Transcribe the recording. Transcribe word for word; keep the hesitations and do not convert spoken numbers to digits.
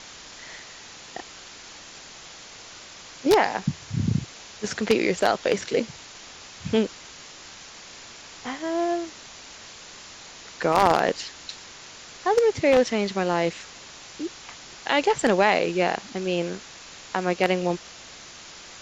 Yeah. Just compete with yourself, basically. um, God. Has the material changed my life? I guess in a way, yeah. I mean, am I getting one